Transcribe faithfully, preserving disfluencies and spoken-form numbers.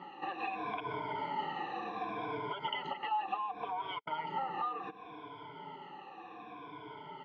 Let's get the guys off the road.